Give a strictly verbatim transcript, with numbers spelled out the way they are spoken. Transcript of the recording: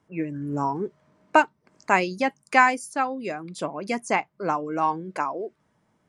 元朗北第一街收養咗一隻流浪狗